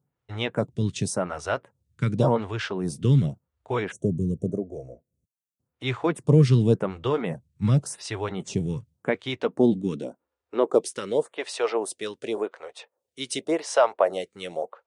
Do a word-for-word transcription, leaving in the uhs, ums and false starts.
Не как полчаса назад, когда он вышел из дома, кое-что было по-другому. И хоть прожил в этом доме Макс всего ничего, какие-то полгода, но к обстановке все же успел привыкнуть, и теперь сам понять не мог,